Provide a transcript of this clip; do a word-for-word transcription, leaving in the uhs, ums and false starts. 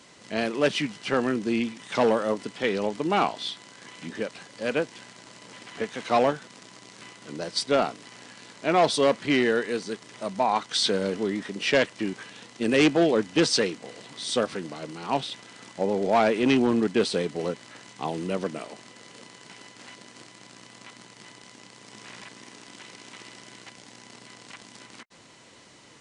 and it lets you determine the color of the tail of the mouse. You hit edit, pick a color, and that's done. And also up here is a, a box uh, where you can check to enable or disable surfing by mouse, although why anyone would disable it, I'll never know.